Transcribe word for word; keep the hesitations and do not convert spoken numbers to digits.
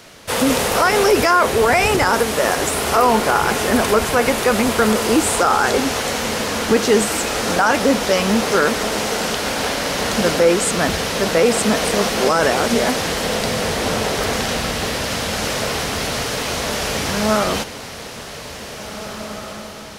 We finally got rain out of this. Oh gosh, and it looks like it's coming from the east side, which is not a good thing for the basement. The basement's full of flood out here. Oh.